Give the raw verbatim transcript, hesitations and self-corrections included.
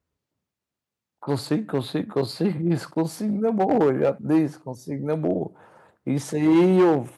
Consigo, consigo, consigo, isso consigo na boa, já te disse, consigo na boa. Isso aí eu